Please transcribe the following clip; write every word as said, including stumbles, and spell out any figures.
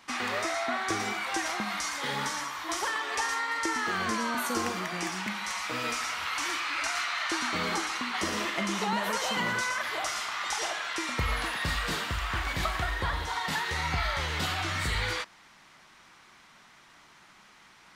And you can never change.